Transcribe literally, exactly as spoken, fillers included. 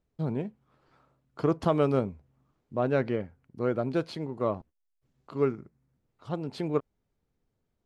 아니? 그렇다면은 만약에 너의 남자친구가 그걸 하는 친구가